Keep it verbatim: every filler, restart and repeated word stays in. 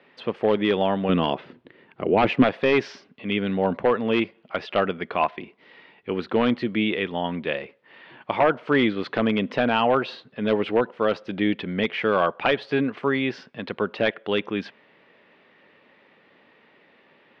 before the alarm went off. I washed my face, and even more importantly, I started the coffee. It was going to be a long day. A hard freeze was coming in ten hours, and there was work for us to do to make sure our pipes didn't freeze and to protect Blakely's